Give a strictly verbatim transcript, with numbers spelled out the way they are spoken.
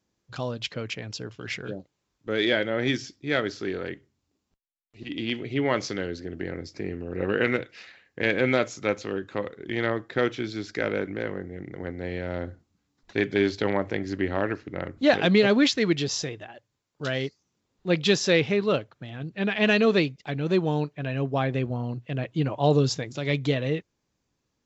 college coach answer for sure. Yeah. But yeah, no, he's he obviously like he he, he wants to know who's going to be on his team or whatever, and and that's that's where you know coaches just got to admit when when they uh they they just don't want things to be harder for them. Yeah, but, I mean, I wish they would just say that, right? Like just say, hey, look, man, and and I know they I know they won't, and I know why they won't, and I you know all those things. Like I get it.